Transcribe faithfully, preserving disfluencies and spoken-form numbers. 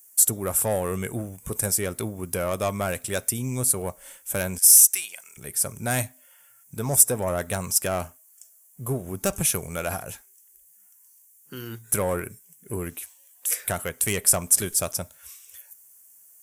stora faror med o- potentiellt odöda, märkliga ting och så för en sten liksom. Nej, det måste vara ganska goda personer det här. Mm. Drar Urg kanske tveksamt slutsatsen.